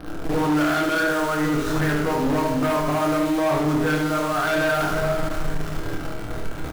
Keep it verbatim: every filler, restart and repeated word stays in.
العمل ويشرك الرب. قال الله جل وعلا: